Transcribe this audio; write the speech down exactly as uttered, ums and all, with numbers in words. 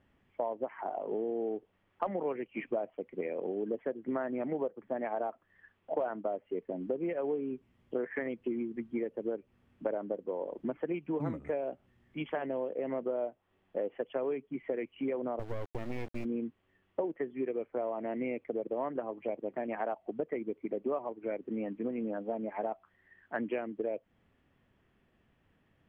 فاضحە و هەموو ڕۆژێکیش باس دەکرێت و لەسەر زمانی هەموو بەرپرسانی عێراق خۆیان باسیەکەن بەبێ ئەوەی ڕێشێنی پێویست بگیرێتە بەر بەرامبەر بەوە. مەسەلەی دووهەم کە دیسانەوە ئێمە بە سەرچاوەیەکی سەرەکی ئەو ناڕەواوانەیە بینین ئەو تەزویرە بەفراوانانەیە کە بەردەوام لە هەڵبژاردنەکانی عێراق و بەتایبەتی لە دوا هەڵبژاردننی ئەنجومەنی میانزانی عێراق ئەنجام درات